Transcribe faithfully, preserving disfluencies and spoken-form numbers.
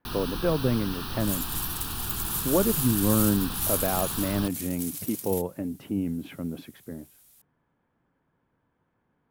people in the building and your tenants. What have you learned about managing people and teams from this experience?